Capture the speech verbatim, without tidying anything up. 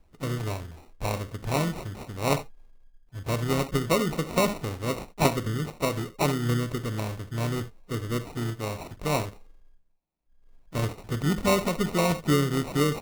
everyone. Uh, the time consumer, but we have been very successful. That's evidenced by the unlimited amount of money that reaches our supplies. But the details of the last year is this